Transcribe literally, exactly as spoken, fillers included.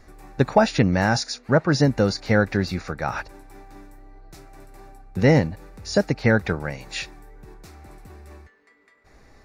The question masks represent those characters you forgot. Then, set the character range.